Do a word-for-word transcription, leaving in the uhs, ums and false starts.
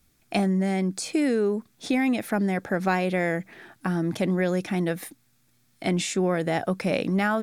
And then two, hearing it from their provider um, can really kind of ensure that, okay, now